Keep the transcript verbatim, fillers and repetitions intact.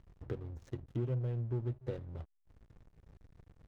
che vegn segiramein buca ver tema.